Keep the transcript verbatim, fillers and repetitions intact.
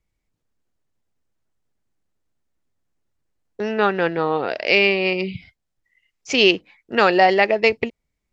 No, no, no. Eh, sí, no, la, la de